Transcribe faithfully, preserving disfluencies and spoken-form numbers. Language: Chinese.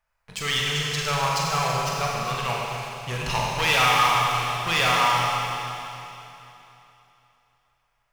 就研究生阶段的话，经常我会听到很多那种研讨会啊、会啊。